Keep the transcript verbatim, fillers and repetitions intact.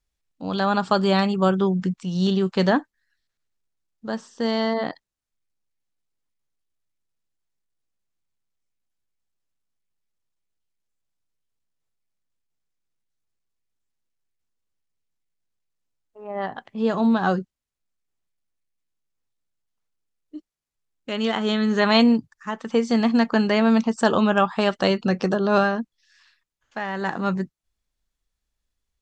ولو انا فاضية يعني برضو بتجيلي وكده. بس آه، هي هي ام قوي. يعني لا، هي من زمان حتى تحسي ان احنا كنا دايما بنحس الام الروحية بتاعتنا كده اللي هو. فلا ما بت...